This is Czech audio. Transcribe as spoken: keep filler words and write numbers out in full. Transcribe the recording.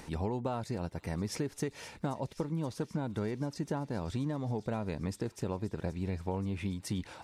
holubáři, ale také myslivci. No a od prvního srpna do třicátého prvního října mohou právě myslivci lovit v revírech volně žijící